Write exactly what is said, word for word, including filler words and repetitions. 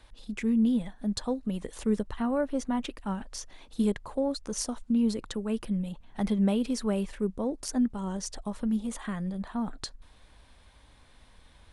He drew near and told me that through the power of his magic arts he had caused the soft music to waken me and had made his way through bolts and bars to offer me his hand and heart.